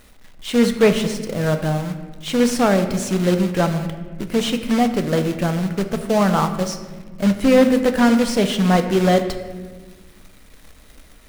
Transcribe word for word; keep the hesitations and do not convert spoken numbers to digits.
She was gracious to Arabella. She was sorry to see Lady Drummond, because she connected Lady Drummond with the Foreign Office, and feared that the conversation might be led